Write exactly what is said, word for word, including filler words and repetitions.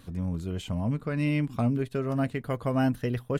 تقدیم حضور شما میکنیم. خانم دکتر روناک کاکاوند خیلی خوش